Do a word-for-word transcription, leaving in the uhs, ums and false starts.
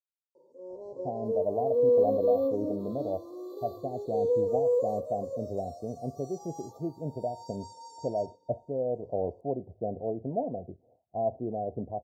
time that a lot of people on the left or even in the middle have sat down to watch Einstein interacting, and so this is his introduction to like a third or forty percent or even more maybe of the American population.